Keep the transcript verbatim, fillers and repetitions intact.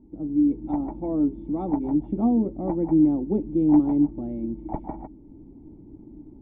of the uh, horror survival game should all already know what game I am playing.